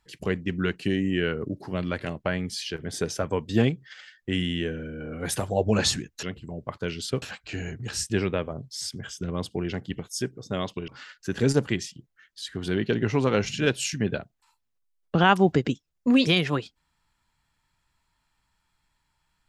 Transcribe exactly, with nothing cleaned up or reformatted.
qui pourrait être débloqué euh, au courant de la campagne si jamais ça, ça va bien. Et euh, reste à voir pour la suite. Les gens qui vont partager ça. Fait que merci déjà d'avance. Merci d'avance pour les gens qui participent. Merci d'avance pour les gens. C'est très apprécié. Est-ce que vous avez quelque chose à rajouter là-dessus, mesdames? Bravo, Pépi. Oui. Bien joué.